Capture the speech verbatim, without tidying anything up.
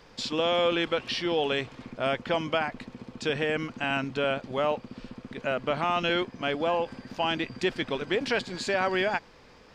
slowly but surely uh, come back to him, and uh, well, uh, Bahanu may well find it difficult. It'd be interesting to see how he reacts.